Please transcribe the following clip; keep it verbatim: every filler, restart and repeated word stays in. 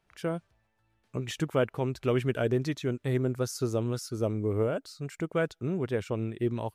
Structure. Und ein Stück weit kommt, glaube ich, mit Identity und Payment was zusammen, was zusammengehört. So ein Stück weit. Hm, wurde ja schon eben auch